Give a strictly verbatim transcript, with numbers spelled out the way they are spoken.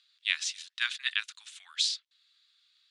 Yes, he's a definite ethical force.